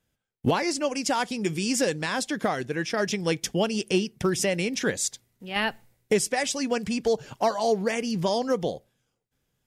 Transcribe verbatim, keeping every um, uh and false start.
Why is nobody talking to Visa and MasterCard that are charging like twenty-eight percent interest? Yep. Especially when people are already vulnerable.